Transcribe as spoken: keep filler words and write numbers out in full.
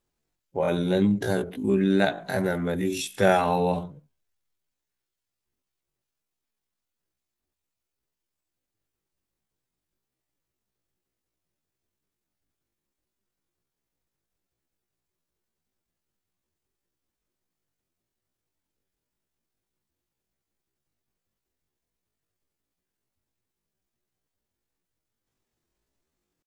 ولا انت هتقول لا انا ماليش دعوة؟